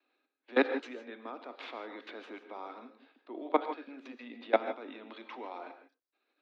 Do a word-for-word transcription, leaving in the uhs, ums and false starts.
Während sie an den Marterpfahl gefesselt waren, beobachteten sie die Indianer bei ihrem Ritual.